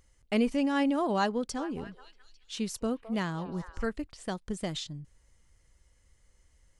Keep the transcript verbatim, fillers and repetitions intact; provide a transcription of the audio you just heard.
Anything I know, I will tell you. She spoke now with perfect self-possession.